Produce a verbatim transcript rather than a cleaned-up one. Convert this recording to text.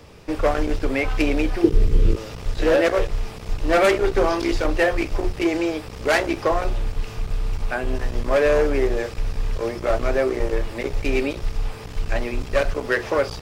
I used to make P M E too. So yes. I never, never used to hungry. Sometimes we cook P M E, grind the corn, and the mother will, or the grandmother will make P M E, and you eat that for breakfast.